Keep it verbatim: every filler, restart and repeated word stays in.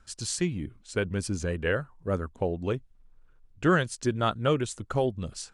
"To see you," said Missus Adair, rather coldly. Durrance did not notice the coldness.